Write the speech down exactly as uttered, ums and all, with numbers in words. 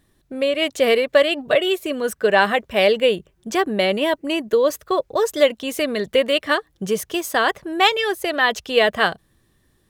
मेरे चेहरे पर एक बड़ी सी मुस्कराहट फैल गई जब मैंने अपने दोस्त को उस लड़की से मिलते देखा जिसके साथ मैंने उसे मैच किया था।